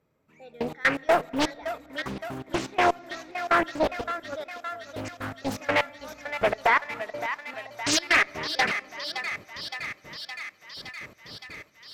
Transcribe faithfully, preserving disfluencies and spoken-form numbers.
Pero en cambio, mira, mira, mira, mira, ¿verdad? ¿verdad? ¿verdad?